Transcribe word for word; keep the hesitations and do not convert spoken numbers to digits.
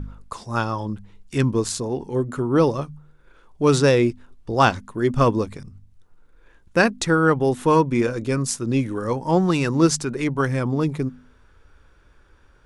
clown, imbecile, or gorilla, was a black Republican. That terrible phobia against the Negro only enlisted Abraham Lincoln